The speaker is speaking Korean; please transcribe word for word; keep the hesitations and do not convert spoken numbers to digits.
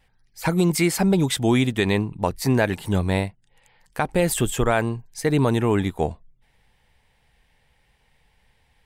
사귄 지 삼백육십오 일이 되는 멋진 날을 기념해 카페에서 조촐한 세리머니를 올리고